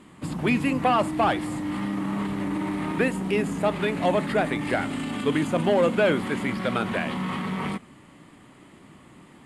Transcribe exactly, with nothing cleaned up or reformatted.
Squeezing past Spice. This is something of a traffic jam. There'll be some more of those this Easter Monday.